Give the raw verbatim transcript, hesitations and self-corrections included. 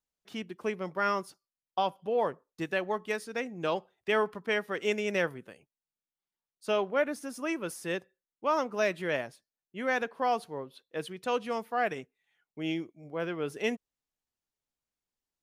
keep the Cleveland Browns off board. Did that work yesterday? No. They were prepared for any and everything. So where does this leave us, Sid? Well, I'm glad you asked. You're at a crossroads. As we told you on Friday, when you, whether it was in